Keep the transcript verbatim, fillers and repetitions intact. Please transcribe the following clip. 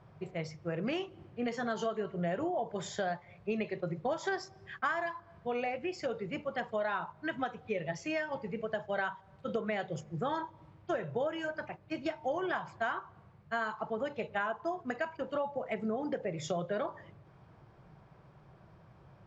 η θέση του Ερμή, είναι σαν ένα ζώδιο του νερού, όπως είναι και το δικό σας. Άρα βολεύει σε οτιδήποτε αφορά πνευματική εργασία, οτιδήποτε αφορά τον τομέα των σπουδών, το εμπόριο, τα ταξίδια, όλα αυτά α, από εδώ και κάτω με κάποιο τρόπο ευνοούνται περισσότερο.